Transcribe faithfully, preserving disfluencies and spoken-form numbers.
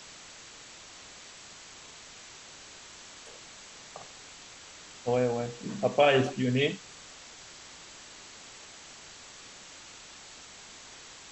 Ouais, ouais. Papa a espionné.